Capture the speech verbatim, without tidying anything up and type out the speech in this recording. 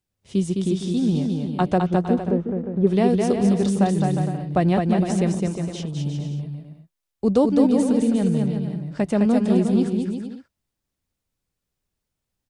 Физика и химия, а также цифры, являются универсальными, понятными всем учениями, удобными и современными, хотя многие из них